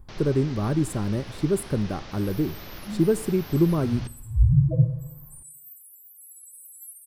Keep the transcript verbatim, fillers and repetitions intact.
புத்திரரின் வாரிசான சிவஸ்கந்தா அல்லது சிவஸ்ரீ புலுமாயி